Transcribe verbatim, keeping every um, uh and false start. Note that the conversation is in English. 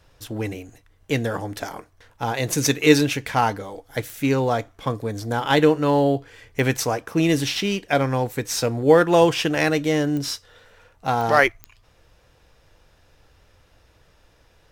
winning in their hometown. Uh, and since it is in Chicago, I feel like Punk wins. Now, I don't know if it's like clean as a sheet. I don't know if it's some Wardlow shenanigans. Uh, right.